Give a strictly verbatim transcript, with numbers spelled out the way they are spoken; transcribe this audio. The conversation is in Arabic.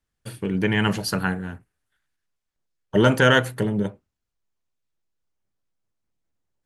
في الدنيا هنا مش احسن حاجه يعني. ولا انت ايه رايك في الكلام ده؟